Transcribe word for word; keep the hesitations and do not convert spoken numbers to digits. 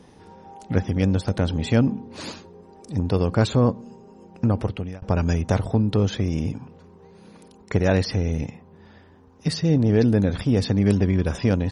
recibiendo esta transmisión. En todo caso, una oportunidad para meditar juntos y crear ese, ese nivel de energía, ese nivel de vibraciones